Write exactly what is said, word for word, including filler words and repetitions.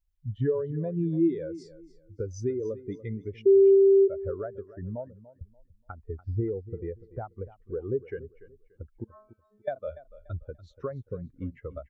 During many years, the zeal of the English for hereditary monarchy and his zeal for the established religion had grown together and had strengthened each other.